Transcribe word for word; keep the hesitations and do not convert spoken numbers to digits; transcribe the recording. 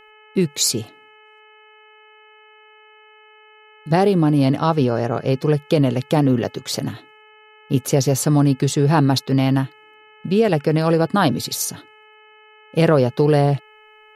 Yksi. Bergmanien avioero ei tule kenellekään yllätyksenä. Itse asiassa moni kysyy hämmästyneenä, vieläkö ne olivat naimisissa. Eroja tulee,